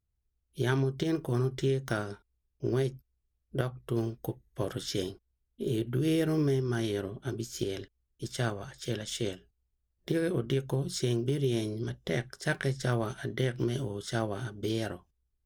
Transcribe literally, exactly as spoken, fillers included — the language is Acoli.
Yamo tin kono tye ka ngwec dok tung poto ceng i dwiro me mairo abicel i cawa acel acel. Dyeki odiko ceng bino ryeny matek cake cawa adek me o cawa abiro.